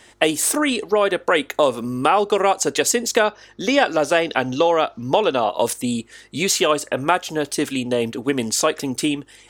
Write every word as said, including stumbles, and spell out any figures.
A three-rider break of Malgorzata Jasinska, Leah Lazaine and Laura Molinar of the U C I's imaginatively named women's cycling team